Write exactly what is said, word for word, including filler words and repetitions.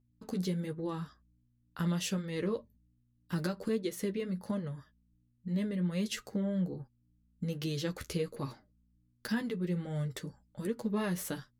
Okugyemebwa amashomero agakwegyesa eby'emikono n'emirimo y'ekikungu nigaija kuteekwaho kandi buri muntu orikubaasa